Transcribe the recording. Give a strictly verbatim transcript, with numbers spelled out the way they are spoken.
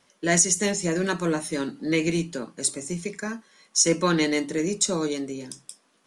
La existencia de una población "negrito" específica se pone en entredicho hoy en día.